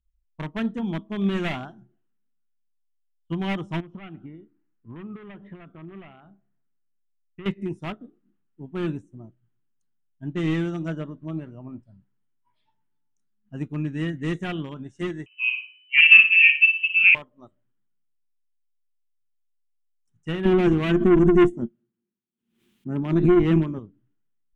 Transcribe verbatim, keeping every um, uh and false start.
ప్రపంచం మొత్తం మీద సుమారు సంవత్సరానికి రెండు లక్షల టన్నుల టేస్టింగ్ సాల్ట్ ఉపయోగిస్తున్నారు. అంటే ఏ విధంగా జరుగుతుందో మీరు గమనించండి. అది కొన్ని దే దేశాల్లో నిషేధిస్తున్నారు. చైనాలో అది వాడితే ఉరి తీస్తారు. మరి మనకి ఏముండదు.